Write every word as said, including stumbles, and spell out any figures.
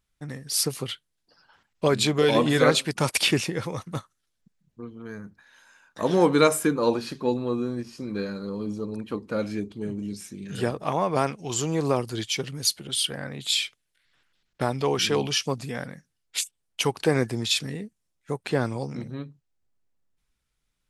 Hani sıfır. Acı, böyle Abi iğrenç bir sen tat geliyor bana. yani. Ama o biraz senin alışık olmadığın için de yani o yüzden onu çok tercih etmeyebilirsin yani. Ya ama ben uzun yıllardır içiyorum espresso, yani hiç bende o şey Hı oluşmadı yani. Çok denedim içmeyi. Yok yani, olmuyor. hı.